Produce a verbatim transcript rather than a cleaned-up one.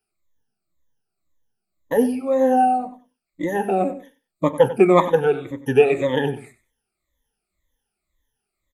ايوه. يا فكرتني واحنا في في ابتدائي زمان.